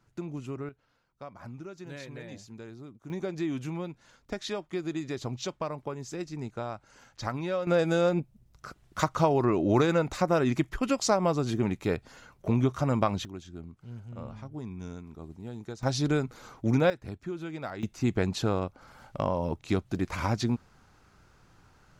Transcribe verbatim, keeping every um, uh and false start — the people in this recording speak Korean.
등 구조를 만들어지는 네네. 측면이 있습니다. 그래서 그러니까 이제 요즘은 택시 업계들이 이제 정치적 발언권이 세지니까 작년에는 카카오를 올해는 타다를 이렇게 표적 삼아서 지금 이렇게 공격하는 방식으로 지금 어, 하고 있는 거거든요. 그러니까 사실은 우리나라의 대표적인 아이티 벤처 어, 기업들이 다 지금